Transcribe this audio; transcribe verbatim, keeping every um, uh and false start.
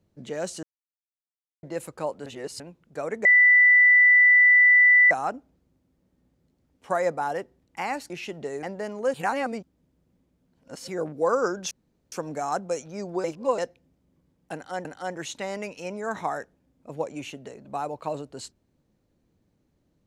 just as difficult decision. Go to God, pray about it, ask what you should do, and then listen. I mean, let's hear words from God, but you will get an, an understanding in your heart of what you should do. The Bible calls it the